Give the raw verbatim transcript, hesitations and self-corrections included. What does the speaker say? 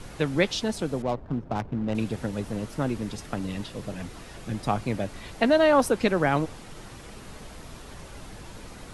the richness or the wealth comes back in many different ways, and it's not even just financial that I'm I'm talking about. And then I also kid around